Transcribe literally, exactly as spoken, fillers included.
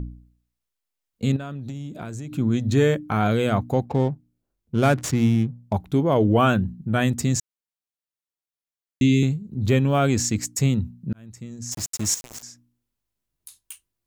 Nnamdi Azikiwe jẹ́ ààrẹ àkọ́kọ́ láti October first, nineteen sixty sí January sixteenth, nineteen sixty-six.